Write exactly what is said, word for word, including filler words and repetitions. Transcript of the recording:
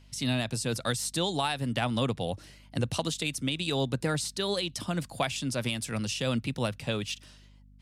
sixty-nine episodes are still live and downloadable, and the published dates may be old, but there are still a ton of questions I've answered on the show and people I've coached